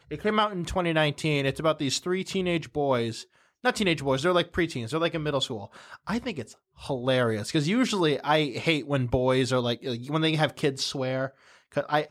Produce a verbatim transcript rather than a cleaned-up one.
It came out in twenty nineteen. It's about these three teenage boys. Not teenage boys. They're like preteens. They're like in middle school. I think it's hilarious because usually I hate when boys are like, when they have kids swear. Cause I,